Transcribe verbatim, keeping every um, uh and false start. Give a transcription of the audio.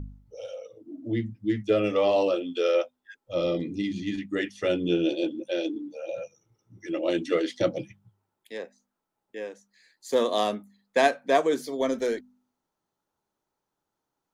uh, we've we've done it all, and uh, um, he's he's a great friend, and and, and uh, you know, I enjoy his company. Yes, yes. So um, that that was one of the